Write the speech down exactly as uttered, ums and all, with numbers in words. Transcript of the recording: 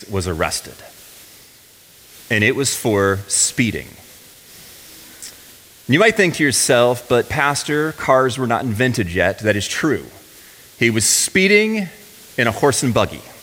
was arrested. And it was for speeding. You might think to yourself, but Pastor, cars were not invented yet. That is true. He was speeding in a horse and buggy.